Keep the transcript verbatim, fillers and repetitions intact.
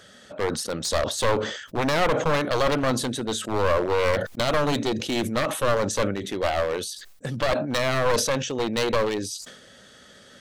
Leopards themselves. So we're now at a point eleven months into this war where not only did Kyiv not fall in seventy-two hours, but now essentially NATO is